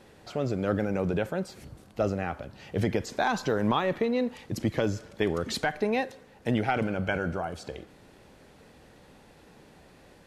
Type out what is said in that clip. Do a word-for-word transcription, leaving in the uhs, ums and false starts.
ones and they're going to know the difference. Doesn't happen. If it gets faster, in my opinion, it's because they were expecting it and you had them in a better drive state.